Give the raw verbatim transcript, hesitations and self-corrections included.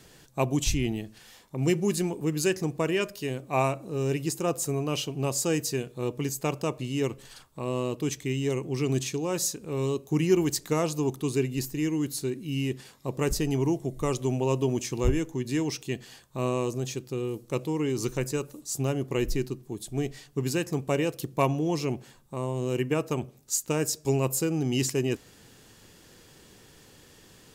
обучения. Мы будем в обязательном порядке, а регистрация на нашем на сайте политстартап точка и эр уже началась, курировать каждого, кто зарегистрируется, и протянем руку каждому молодому человеку и девушке, значит, которые захотят с нами пройти этот путь. Мы в обязательном порядке поможем ребятам стать полноценными, если они